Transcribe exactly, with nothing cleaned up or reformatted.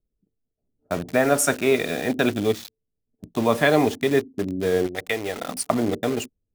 فبتلاقي نفسك إيه، أنت اللي في الوِش. بتبقى فعلًا مشكلة ال المكان، يعني أصحاب المكان مش